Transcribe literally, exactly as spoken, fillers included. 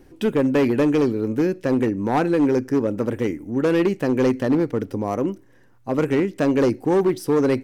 தொற்று கண்ட இடங்களிலிருந்து தங்கள் மாநிலங்களுக்கு வந்தவர்கள் உடனடி தங்களை தனிமைப்படுத்துமாறும் அவர்கள் தங்களை கோவிட் சோதனை